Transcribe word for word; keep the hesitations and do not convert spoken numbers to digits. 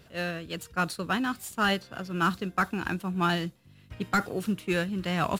äh, jetzt gerade zur Weihnachtszeit, also nach dem Backen einfach mal die Backofentür hinterher offen